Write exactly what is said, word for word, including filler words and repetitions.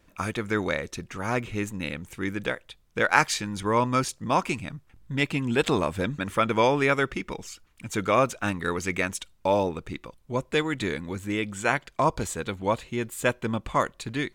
out of their way to drag his name through the dirt. Their actions were almost mocking him, making little of him in front of all the other peoples. And so God's anger was against all the people. What they were doing was the exact opposite of what he had set them apart to do.